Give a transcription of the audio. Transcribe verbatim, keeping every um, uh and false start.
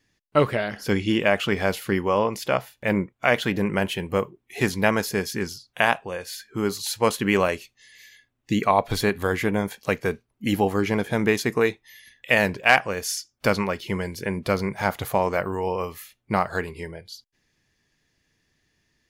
Okay. So he actually has free will and stuff. And I actually didn't mention, but his nemesis is Atlas, who is supposed to be like the opposite version of, like the evil version of him, basically. And Atlas doesn't like humans and doesn't have to follow that rule of not hurting humans.